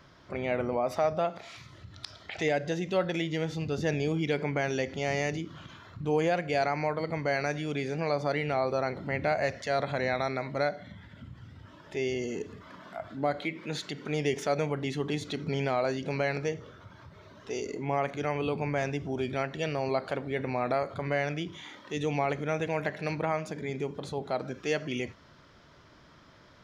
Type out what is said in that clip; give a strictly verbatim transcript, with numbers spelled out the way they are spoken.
अपनी ऐड लवा सकदा। तो अज असीं तुहाडे लई जिवें तुहानूं दस्सिआ न्यू हीरा कंबाइन लैके आए हैं जी। दो हज़ार ग्यारह मॉडल कंबाइन है जी, ओरीजिनल आ सारी, नाल दा रंग पेंट आ, एच आर हरियाणा नंबर है। तो बाकी स्टिपनी देख सकते हो, वड्डी छोटी स्टिपनी नाल है जी कंबाइन दे। तो मालक वीरां वालों कंबाइन की पूरी गारंटी है। नौ लाख रुपये डिमांड आ कंबाइन की। तो जो मालक वीरां दे कॉन्टैक्ट नंबर हैं स्क्रीन के उपर शो कर दिते आ पीले